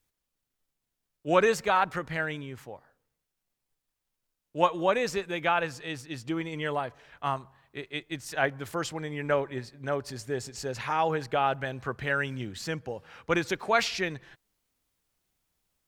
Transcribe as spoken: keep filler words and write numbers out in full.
What is God preparing you for? What What is it that God is is, is doing in your life? Um, it, it's I, the first one in your note is notes is this. It says, "How has God been preparing you?" Simple, but it's a question